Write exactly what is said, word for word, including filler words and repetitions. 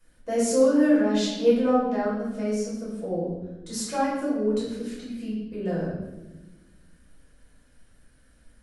They saw her rush headlong down the face of the fall, to strike the water fifty feet below.